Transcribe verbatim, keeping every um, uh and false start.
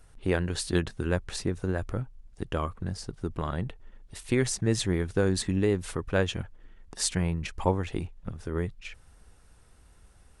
He understood the leprosy of the leper, the darkness of the blind, the fierce misery of those who live for pleasure, the strange poverty of the rich.